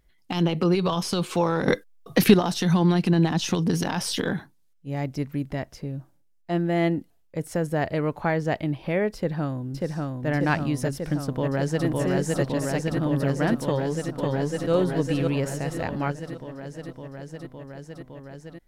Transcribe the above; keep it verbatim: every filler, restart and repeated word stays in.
And I believe also for if you lost your home, like in a natural disaster. Yeah, I did read that too. And then it says that it requires that inherited homes, homes that are not used as principal residences, residential resident homes or rentals, those will be reassessed at market.